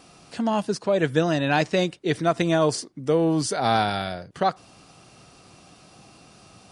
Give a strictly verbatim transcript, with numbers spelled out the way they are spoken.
come off as quite a villain. And I think, if nothing else, those uh, proc-